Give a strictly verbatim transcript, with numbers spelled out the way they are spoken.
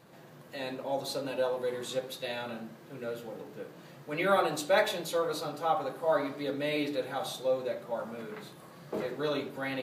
and all of a sudden that elevator zips down and who knows what it'll do. When you're on inspection service on top of the car, you'd be amazed at how slow that car moves. It really, granted,